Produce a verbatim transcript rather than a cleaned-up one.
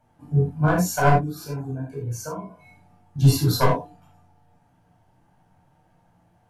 o mais sábio sendo na criação? Disse o sol.